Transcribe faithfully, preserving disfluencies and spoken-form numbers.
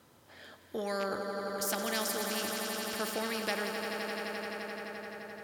or someone else will be performing better